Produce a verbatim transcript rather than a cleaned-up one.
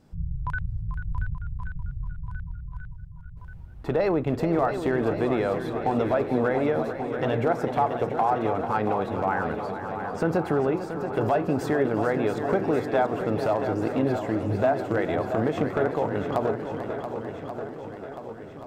Today we continue our series of videos on the Viking radios and address the topic of audio in high noise environments. Since its release, the Viking series of radios quickly established themselves as the industry's best radio for mission critical and public